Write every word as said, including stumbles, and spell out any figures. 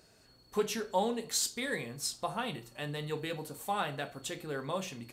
Put your own experience behind it, and then you'll be able to find that particular emotion.